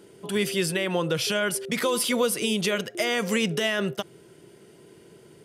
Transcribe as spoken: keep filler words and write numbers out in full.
with his name on the shirts because he was injured every damn time.